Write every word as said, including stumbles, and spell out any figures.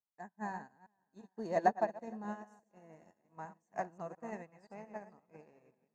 Ajá, y cuida la parte más, eh, más al norte de Venezuela, ¿no? Eh,